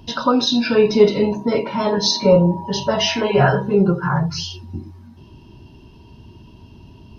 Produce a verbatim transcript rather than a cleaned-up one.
It is concentrated in thick hairless skin, especially at the finger pads.